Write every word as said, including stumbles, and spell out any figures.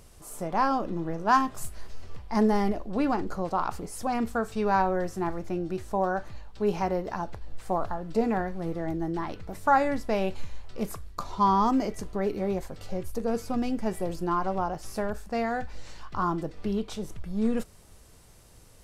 sit out and relax. And then we went and cooled off. We swam for a few hours and everything before we headed up for our dinner later in the night. But Friars Bay, it's calm. It's a great area for kids to go swimming because there's not a lot of surf there. Um, the beach is beautiful.